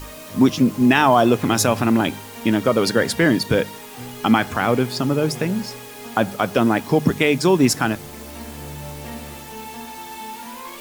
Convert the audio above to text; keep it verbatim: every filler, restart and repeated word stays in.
which now I look at myself and I'm like, you know, God, that was a great experience, but am I proud of some of those things? I've, I've done like corporate gigs, all these kind of